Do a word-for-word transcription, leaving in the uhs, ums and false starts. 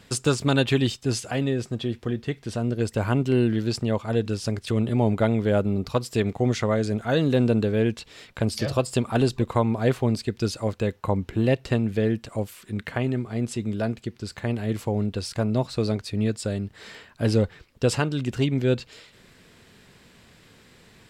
dass, dass man natürlich, das eine ist natürlich Politik, das andere ist der Handel. Wir wissen ja auch alle, dass Sanktionen immer umgangen werden und trotzdem, komischerweise in allen Ländern der Welt kannst du ja. trotzdem alles bekommen. iPhones gibt es auf der kompletten Welt, auf, in keinem einzigen Land gibt es kein iPhone, das kann noch so sanktioniert sein. Also, dass Handel getrieben wird,